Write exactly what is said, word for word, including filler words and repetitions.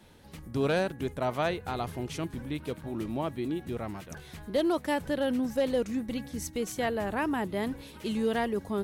d'horaires de travail à la fonction publique pour le mois béni du Ramadan. Dans nos quatre nouvelles rubriques spéciales Ramadan, il y aura le, con-